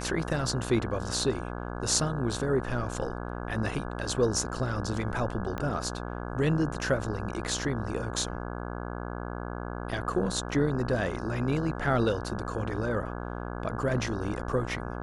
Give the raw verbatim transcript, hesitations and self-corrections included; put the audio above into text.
three thousand feet above the sea, the sun was very powerful, and the heat as well as the clouds of impalpable dust rendered the travelling extremely irksome. Our course during the day lay nearly parallel to the Cordillera, but gradually approaching.